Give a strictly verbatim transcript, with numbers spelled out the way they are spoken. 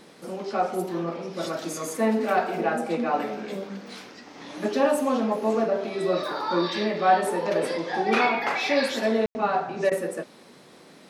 Lučka kulturno-informativnog centra i Gradske galerije. Večeras možemo pogledati izložbu koju čini dvadeset devet skulptura, šest reljefa i deset